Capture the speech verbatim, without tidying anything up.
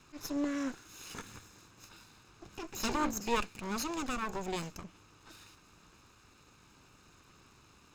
Салют, Сбер, проложи мне дорогу в Ленту.